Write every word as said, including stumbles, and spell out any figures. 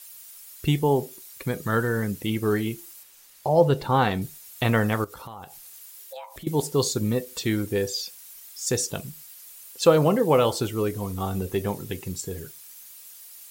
People commit murder and thievery all the time and are never caught. People still submit to this system. So I wonder what else is really going on that they don't really consider.